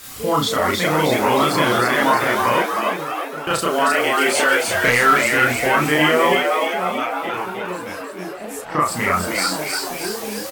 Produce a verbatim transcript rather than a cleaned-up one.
Porn star. You think little Rosie's gonna drag him off that boat? Just a warning, if you search bears during porn video. Trust me on this.